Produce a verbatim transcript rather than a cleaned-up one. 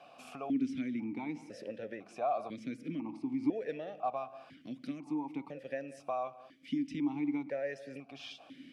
Flow des Heiligen Geistes unterwegs. Ja? Also das heißt immer noch, sowieso immer, aber auch gerade so auf der Konferenz war viel Thema Heiliger Geist. Wir sind